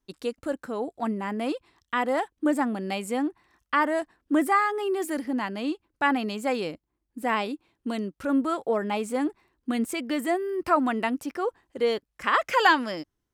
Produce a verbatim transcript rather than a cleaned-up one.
केकफोरखौ अन्नानै आरो मोजां मोन्नायजों आरो मोजाङै नोजोर होनानै बानायनाय जायो, जाय मोनफ्रोमबो अरनायजों मोनसे गोजोनथाव मोन्दांथिखौ रोखा खालामो।